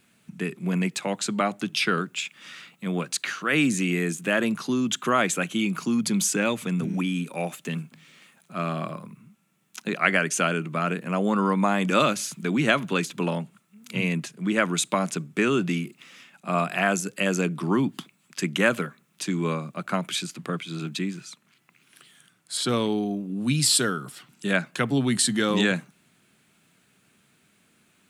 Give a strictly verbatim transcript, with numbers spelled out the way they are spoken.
that when they talks about the church. And what's crazy is that includes Christ. Like he includes himself in the we often. Um, I got excited about it. And I want to remind us that we have a place to belong. And we have responsibility uh, as as a group together to uh, accomplish the purposes of Jesus. So we serve. Yeah. A couple of weeks ago. Yeah.